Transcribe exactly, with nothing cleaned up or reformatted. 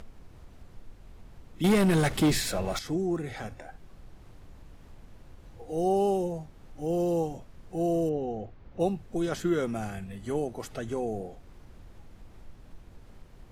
Pienellä kissalla suuri hätä. Oo, oo, oo, pomppuja syömään joukosta joo.